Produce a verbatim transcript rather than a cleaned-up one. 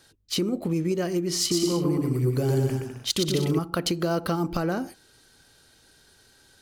Kimu ku bibira ebisinga obunene mu Uganda kitudde mu makkati ga Kampala